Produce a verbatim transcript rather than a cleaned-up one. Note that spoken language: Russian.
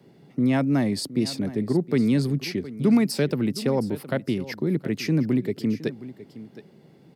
Ни одна из песен этой группы не звучит. Думается, это влетело бы в копеечку, или причины были какими-то